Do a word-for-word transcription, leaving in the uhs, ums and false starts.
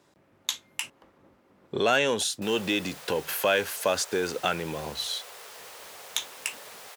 Lions no dey the top five fastest animals.